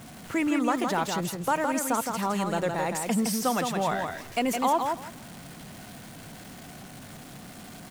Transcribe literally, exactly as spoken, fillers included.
Premium luggage options, buttery soft Italian leather bags, and so much more. And it's all